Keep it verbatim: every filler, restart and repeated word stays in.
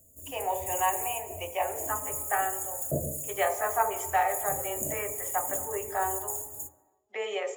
que emocionalmente ya lo está afectando, que ya esas amistades realmente te están perjudicando, ve y es